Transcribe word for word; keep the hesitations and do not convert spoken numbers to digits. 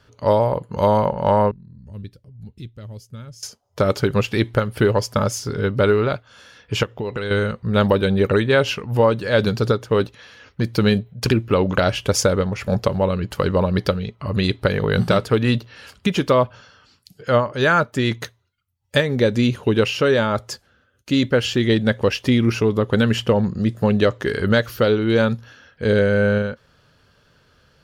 a, a, a, amit éppen használsz, tehát, hogy most éppen főhasználsz belőle, és akkor nem vagy annyira ügyes, vagy eldöntheted, hogy mit tudom én, tripla ugrást teszel be, most mondtam valamit, vagy valamit, ami, ami éppen jól jön. Uh-huh. Tehát, hogy így kicsit a, a játék engedi, hogy a saját képességeidnek, vagy stílusodnak, vagy nem is tudom, mit mondjak, megfelelően ö,